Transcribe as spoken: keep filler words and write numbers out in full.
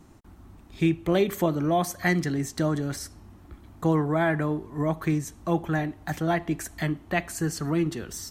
He played for the Los Angeles Dodgers, Colorado Rockies, Oakland Athletics, and Texas Rangers.